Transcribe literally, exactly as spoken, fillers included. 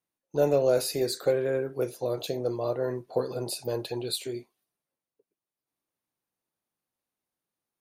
Nonetheless, he is credited with launching the modern Portland cement industry.